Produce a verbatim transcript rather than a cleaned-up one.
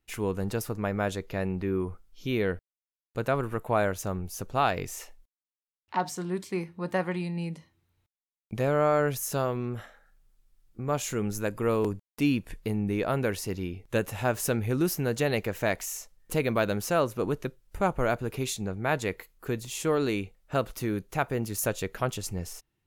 than just what my magic can do here, but that would require some supplies. Absolutely, whatever you need. There are some mushrooms that grow deep in the Undercity that have some hallucinogenic effects, taken by themselves, but with the proper application of magic, could surely help to tap into such a consciousness.